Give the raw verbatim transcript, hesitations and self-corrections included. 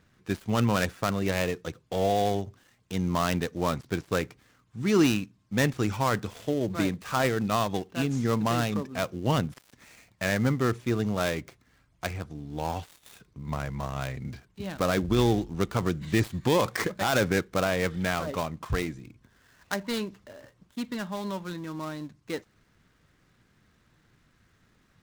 this one moment I finally had it like all in mind at once, but it's like really mentally hard to hold right. the entire novel That's in your mind problem. At once. And I remember feeling like I have lost my mind, yeah. but I will recover this book right. out of it, but I have now right. gone crazy. I think uh, keeping a whole novel in your mind gets